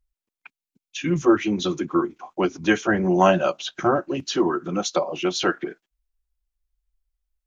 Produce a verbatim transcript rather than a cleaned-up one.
Two versions of the group, with differing line-ups, currently tour the Nostalgia circuit.